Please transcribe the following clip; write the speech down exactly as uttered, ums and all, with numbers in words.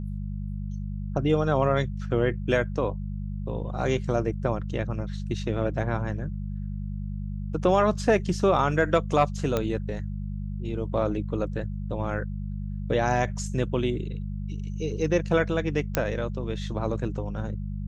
Sadio Mane আমার অনেক favourite player তো তো আগে খেলা দেখতাম আর কি, এখন আর কি সেভাবে দেখা হয় না। তো তোমার হচ্ছে কিছু আন্ডারডগ ক্লাব ছিল ইয়েতে, ইউরোপা লিগ গুলাতে, তোমার ওই আয়াক্স, নেপোলি, এ- এ- এদের খেলা টেলা কি দেখতা? এরাও তো বেশ ভালো খেলতো মনে হয়।